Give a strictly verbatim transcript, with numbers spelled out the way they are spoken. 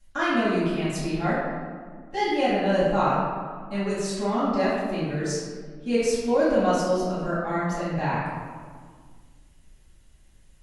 I know you can, sweetheart. Then he had another thought, and with strong, deft fingers, he explored the muscles of her arms and back.